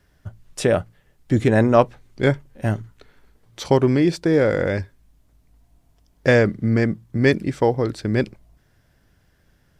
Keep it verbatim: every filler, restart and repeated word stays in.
til at bygge hinanden op. Ja. ja. Tror du mest, det er, er med mænd i forhold til mænd?